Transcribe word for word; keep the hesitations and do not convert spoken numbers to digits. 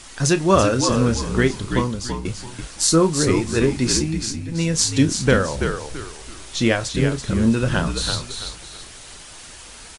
As it was, and with great diplomacy, so great that it deceived even the astute Beryl, she asked him to come into the house.